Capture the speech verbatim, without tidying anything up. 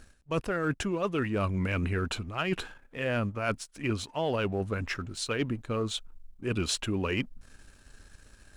But there are two other young men here tonight, and that is all I will venture to say because it is too late.